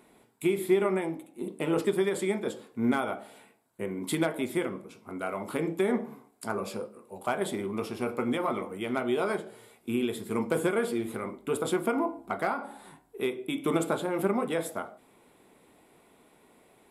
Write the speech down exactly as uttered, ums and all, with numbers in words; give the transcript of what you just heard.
¿Qué hicieron en, en los quince días siguientes? Nada. En China, ¿qué hicieron? Pues mandaron gente a los hogares y uno se sorprendía cuando lo veían en Navidades y les hicieron P C Rs y dijeron, tú estás enfermo, acá, eh, y tú no estás enfermo, ya está.